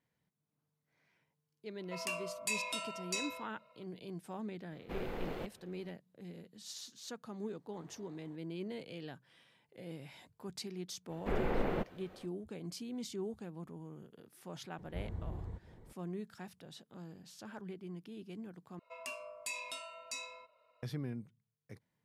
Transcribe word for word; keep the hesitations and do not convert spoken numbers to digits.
Jamen altså, hvis, hvis de kan tage hjem fra en, en formiddag eller eftermiddag, øh, så komme ud og gå en tur med en veninde, eller øh, gå til lidt sport, lidt yoga, en times yoga, hvor du får slappet af og får nye kræfter, og så har du lidt energi igen, når du kommer. Jeg simpelthen